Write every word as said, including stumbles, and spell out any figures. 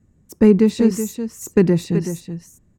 Spadacious, spadacious, spadacious.